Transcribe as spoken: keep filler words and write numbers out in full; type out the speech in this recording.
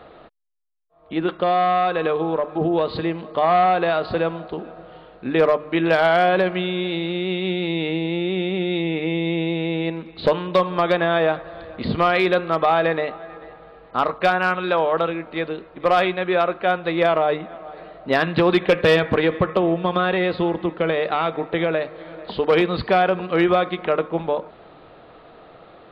إذ قال له ربه أسلم قال أسلمت لرب العالمين. സ്വന്തം മകനായ ഇസ്മായിൽ എന്ന ബാലനെ അർക്കാനാണല്ലോ ഓർഡർ കിട്ടിയത്. ഇബ്രാഹിം നബി അർക്കാൻ തയ്യാറായി. ഞാൻ ചോദിക്കട്ടെ പ്രിയപ്പെട്ട ഉമ്മമാരെ, സുഹൃത്തുക്കളെ, ആ കുട്ടികളെ സുബഹി നിസ്കാരം ഒഴിവാക്കി കിടക്കുമ്പോ